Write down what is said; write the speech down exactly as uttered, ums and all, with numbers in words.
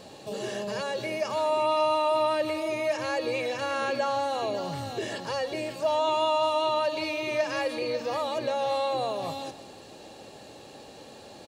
علی عالی علی اعلی علی والی علی والا